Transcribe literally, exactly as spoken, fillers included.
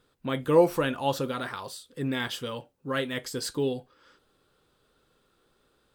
My girlfriend also got a house in Nashville right next to school.